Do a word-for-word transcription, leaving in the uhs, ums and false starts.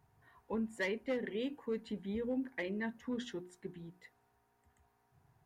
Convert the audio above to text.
Und seit der Rekultivierung ein Naturschutzgebiet.